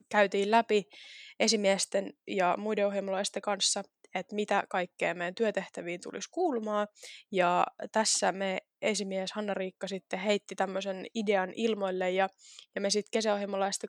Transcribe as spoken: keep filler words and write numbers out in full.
käytiin läpi esimiesten ja muiden ohjelmalaisten kanssa, että mitä kaikkea meidän työtehtäviin tulisi kuulumaan. Ja tässä me esimies Hanna-Riikka sitten heitti tämmöisen idean ilmoille ja, ja me sitten kesäohjelmalaisten